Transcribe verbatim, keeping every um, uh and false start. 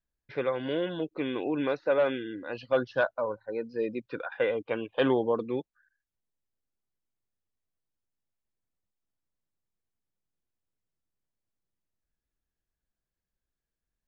في العموم ممكن نقول مثلا أشغال شقة والحاجات زي دي بتبقى حي... كان حلو برضو.